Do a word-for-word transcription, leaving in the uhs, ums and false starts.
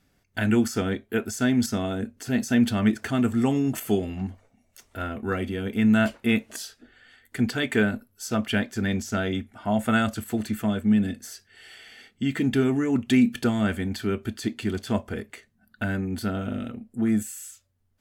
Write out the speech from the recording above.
And also, at the same side, same time, it's kind of long-form uh, radio in that it can take a subject and in, say, half an hour to forty-five minutes, you can do a real deep dive into a particular topic. And uh, with